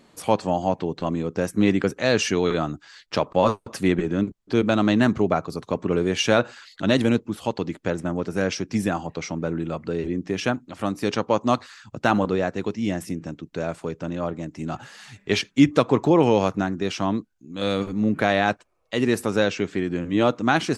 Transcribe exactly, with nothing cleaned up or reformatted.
hatvanhat óta, amióta ezt mérik, az első olyan csapat vé bé döntőben, amely nem próbálkozott kapuralövéssel. A negyvenöt plusz hatodik percben volt az első tizenhatoson belüli labdaérintése a francia csapatnak. A támadójátékot ilyen szinten tudta elfojtani Argentína. És itt akkor korholhatnánk Deschamps munkáját, egyrészt az első félidő miatt, másrészt